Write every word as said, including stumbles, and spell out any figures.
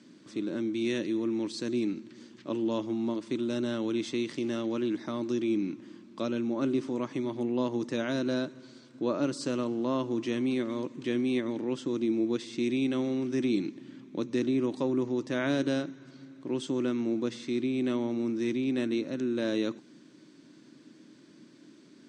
في الأنبياء والمرسلين. اللهم اغفر لنا ولشيخنا وللحاضرين. قال المؤلف رحمه الله تعالى: وأرسل الله جميع, جميع الرسل مبشرين ومنذرين. والدليل قوله تعالى: رسلا مبشرين ومنذرين لئلا يكون